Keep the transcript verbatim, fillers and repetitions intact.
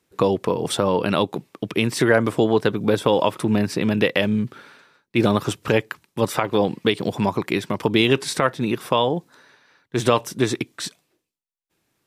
kopen of zo. En ook op, op Instagram bijvoorbeeld heb ik best wel af en toe mensen in mijn D M die dan een gesprek, wat vaak wel een beetje ongemakkelijk is, maar proberen te starten in ieder geval. Dus dat, dus ik